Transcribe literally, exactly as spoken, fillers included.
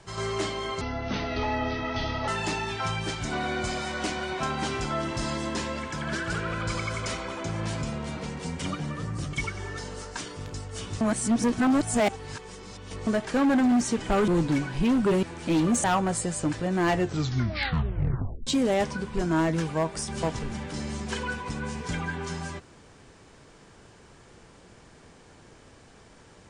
Simples na Mocé. Da Câmara Municipal do Rio Grande, em uma sessão plenária direto do plenário Vox Populi.